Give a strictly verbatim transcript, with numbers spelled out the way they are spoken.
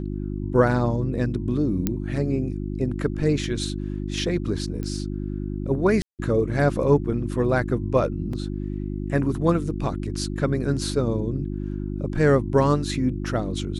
brown and blue, hanging in capacious shapelessness, a waistcoat half open for lack of buttons, and with one of the pockets coming unsewn, a pair of bronze-hued trousers.